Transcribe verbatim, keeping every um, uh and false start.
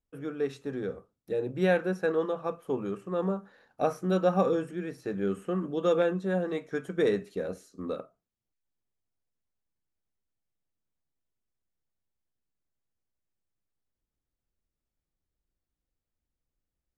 özgürleştiriyor. Yani bir yerde sen ona hapsoluyorsun ama aslında daha özgür hissediyorsun. Bu da bence hani kötü bir etki aslında.